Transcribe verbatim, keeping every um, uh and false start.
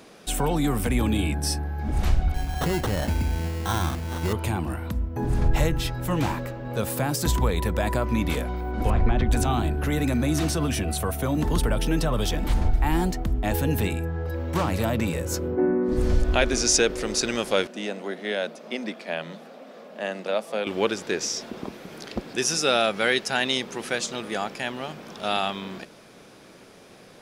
For all your video needs. Filter on your camera. Hedge for Mac, the fastest way to back up media. Blackmagic Design, creating amazing solutions for film, post-production and television. And F and V, bright ideas. Hi, this is Seb from Cinema five D and we're here at IndyCam. And Raphael, what is this? This is a very tiny professional V R camera. Um,